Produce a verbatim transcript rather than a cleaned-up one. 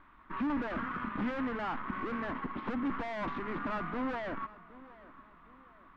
chiude, tienila in subito a sinistra due